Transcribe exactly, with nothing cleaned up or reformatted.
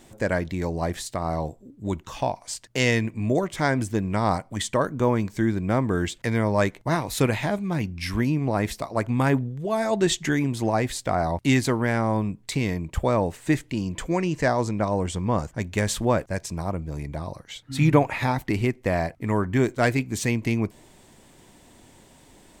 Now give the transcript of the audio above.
that ideal lifestyle would cost. And more times than not, we start going through the numbers and they're like, wow, so to have my dream lifestyle, like my wildest dreams lifestyle is around ten, twelve, fifteen, twenty thousand dollars a month. I guess what? That's not a million dollars. So you don't have to hit that in order to do it. I think the same thing with